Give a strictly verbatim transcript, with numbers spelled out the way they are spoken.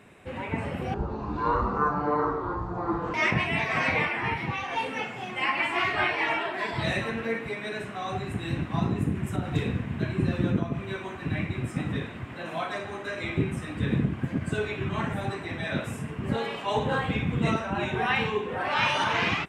Cameras and all these there, all these things are there. That is, we are talking about the nineteenth century. Then what about the eighteenth century? So we do not have the cameras. So how the people are able to